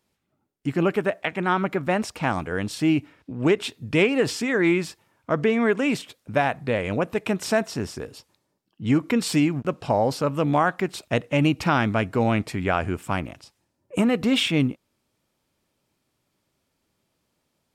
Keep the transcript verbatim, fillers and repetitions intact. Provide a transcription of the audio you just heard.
You can look at the economic events calendar and see which data series are being released that day and what the consensus is. You can see the pulse of the markets at any time by going to Yahoo Finance. In addition,